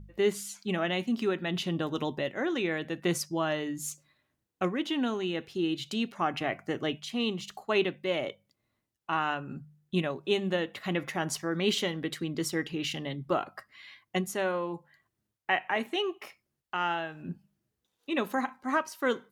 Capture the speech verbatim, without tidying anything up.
this, you know, and I think you had mentioned a little bit earlier that this was originally a PhD project that like changed quite a bit, um, you know, in the kind of transformation between dissertation and book. And so I, I think, um, you know, for, perhaps for